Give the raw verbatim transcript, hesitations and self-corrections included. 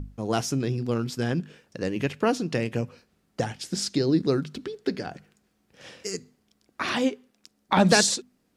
a lesson that he learns then, and then you get to present day and go, that's the skill he learns to beat the guy. It, I, I'm that's. S-